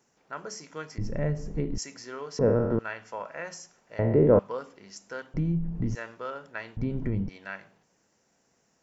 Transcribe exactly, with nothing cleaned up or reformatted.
Number sequence is S eight six zero seven two nine four S and date of birth is thirtieth December nineteen twenty-nine.